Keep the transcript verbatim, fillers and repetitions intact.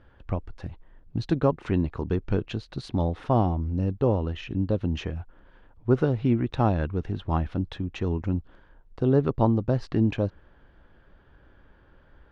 property, Mister Godfrey Nickleby purchased a small farm near Dawlish in Devonshire, whither he retired with his wife and two children, to live upon the best interest